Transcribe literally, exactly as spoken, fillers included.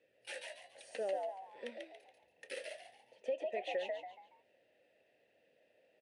So, to take a picture,